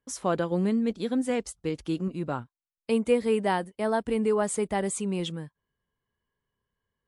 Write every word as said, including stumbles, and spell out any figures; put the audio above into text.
Herausforderungen mit ihrem Selbstbild gegenüber. Em tenra idade, ela aprendeu a aceitar a si mesma.